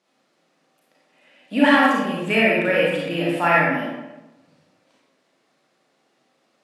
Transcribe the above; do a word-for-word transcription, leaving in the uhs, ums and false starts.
You have to be very brave to be a fireman.